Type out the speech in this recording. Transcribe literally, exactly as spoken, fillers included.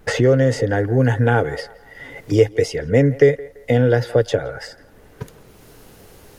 en algunas naves y especialmente en las fachadas.